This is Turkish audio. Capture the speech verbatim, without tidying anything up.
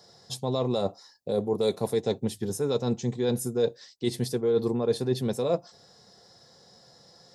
çalışmalarla e, burada kafayı takmış birisi. Zaten çünkü yani siz de geçmişte böyle durumlar yaşadığı için mesela